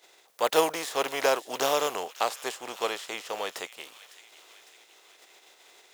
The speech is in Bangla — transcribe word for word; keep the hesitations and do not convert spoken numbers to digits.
পাটৌডি শর্মিলার উদাহরণও আসতে শুরু করে সেই সময় থেকেই।